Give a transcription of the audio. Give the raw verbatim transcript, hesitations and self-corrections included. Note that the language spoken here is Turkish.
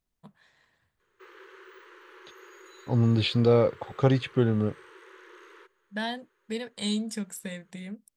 Onun dışında kokoreç bölümü. Ben benim en çok sevdiğim.